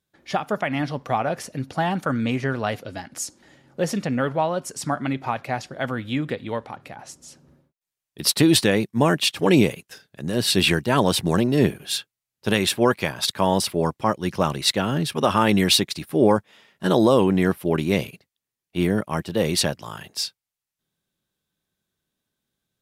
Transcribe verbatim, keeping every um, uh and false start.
Shop for financial products and plan for major life events. Listen to NerdWallet's Smart Money Podcast wherever you get your podcasts. It's Tuesday, March twenty-eighth, and this is your Dallas Morning News. Today's forecast calls for partly cloudy skies with a high near sixty-four and a low near forty-eight. Here are today's headlines.